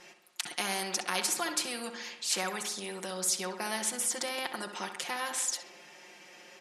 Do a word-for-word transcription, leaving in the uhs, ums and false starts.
And I just want to share with you those yoga lessons today on the podcast.